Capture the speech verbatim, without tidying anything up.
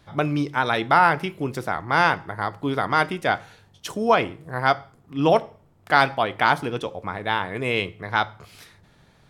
มันมีอะไรบ้างที่คุณจะสามารถนะครับคุณสามารถที่จะช่วยนะครับลดการปล่อยก๊าซเรือนกระจกออกมาให้ได้นั่นเองนะครับ